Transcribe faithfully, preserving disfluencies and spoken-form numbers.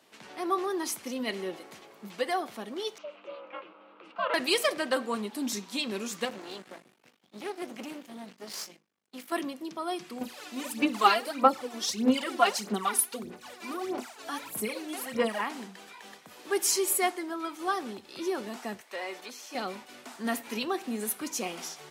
Ай, мамо, наш стример любит. В БДО фармить. Скоро Визарда догонит, он же геймер уж давненько. Любит Гринтон от души. И фармит не по лайту. Не сбивает он баклуши, не рыбачит на мосту. Ну, а цель не за горами. Быть шестьдесятыми левлами Йога как-то обещал. На стримах не заскучаешь.